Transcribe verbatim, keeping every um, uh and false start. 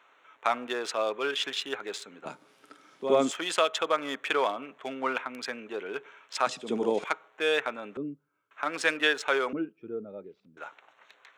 방제 사업을 실시하겠습니다. 또한 수의사 처방이 필요한 동물 항생제를 사십 점으로 확대하는 등 항생제 사용을 줄여나가겠습니다.